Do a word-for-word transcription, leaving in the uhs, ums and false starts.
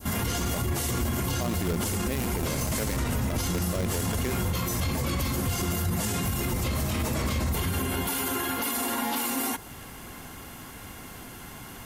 ansioitukin henkilö, joka kävin taiteesta keskustelua.